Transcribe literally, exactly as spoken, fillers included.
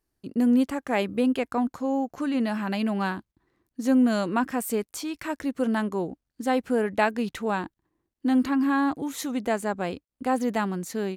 नोंनि थाखाय बेंक एकाउन्टखौ खुलिनो हानाय नङा, जोंनो माखासे थि खाख्रिफोर नांगौ जायफोर दा गैथ'आ। नोंथांहा उसुबिदा जाबाय, गाज्रि दामोनसै।